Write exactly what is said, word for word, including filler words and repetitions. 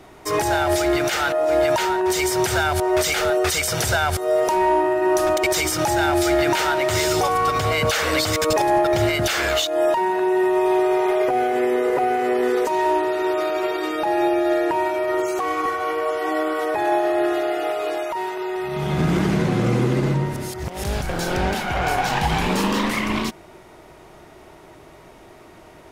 Some time for your mind, for your mind. Take some time, take, take some time. Take some time for your mind and get off them head trips, get off them head trips.